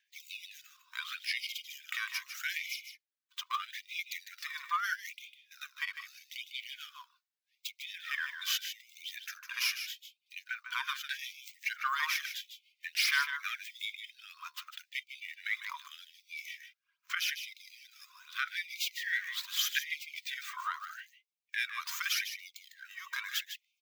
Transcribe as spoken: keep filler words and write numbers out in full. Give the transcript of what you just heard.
L N G, catching fish. It's about unique to the environment and the people you know. Keeping heresies and traditions in the passing generations and sharing what you know with the people you make all the year. Fishing, you know, is having an experience that stays with you forever. And with fishing, you can experience